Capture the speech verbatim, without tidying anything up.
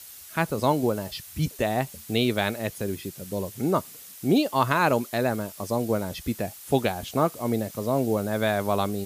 Hát az angolnás pite néven egyszerűsített dolog. Na, mi a három eleme az angolnás pite fogásnak, aminek az angol neve valami